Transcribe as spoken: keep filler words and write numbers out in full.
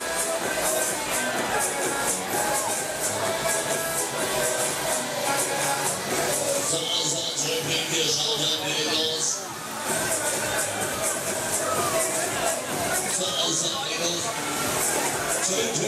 Amigos.